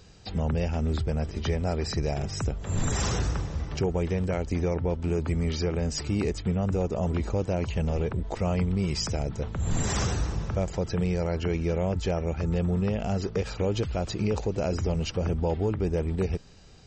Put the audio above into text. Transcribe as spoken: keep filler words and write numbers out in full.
نامه هنوز به نتیجه نرسیده است. جو بایدن در دیدار با ولادیمیر زلنسکی اطمینان داد آمریکا در کنار اوکراین می ایستد. و فاطمه رجایی را جراح نمونه از اخراج قطعی خود از دانشگاه بابل به دلیل